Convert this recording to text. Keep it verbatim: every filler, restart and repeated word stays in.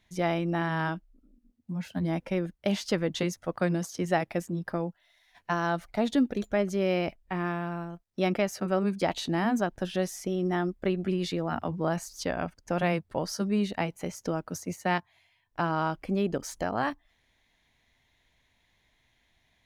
aj na možno nejakej ešte väčšej spokojnosti zákazníkov. A v každom prípade, a Janka, ja som veľmi vďačná za to, že si nám priblížila oblasť, v ktorej pôsobíš, aj cestu, ako si sa a, k nej dostala.